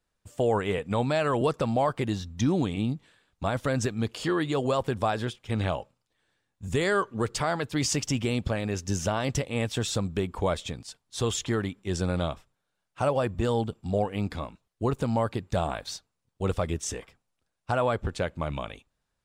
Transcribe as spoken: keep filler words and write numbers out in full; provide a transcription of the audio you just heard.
for it. No matter what the market is doing, my friends at Mercurio Wealth Advisors can help. Their Retirement three sixty game plan is designed to answer some big questions. Social Security isn't enough. How do I build more income? What if the market dives? What if I get sick? How do I protect my money?